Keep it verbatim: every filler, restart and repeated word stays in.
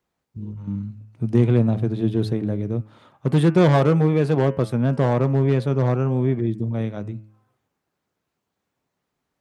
हम्म, तो देख लेना फिर तुझे जो सही लगे तो। और तुझे तो हॉरर मूवी वैसे बहुत पसंद है, तो हॉरर मूवी ऐसा तो हॉरर मूवी भेज दूंगा एक आधी।